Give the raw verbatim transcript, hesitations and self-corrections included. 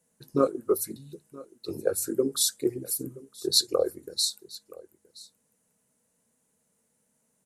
Schuldner überfindet den Erfüllungsgehilfen des Gläubigers.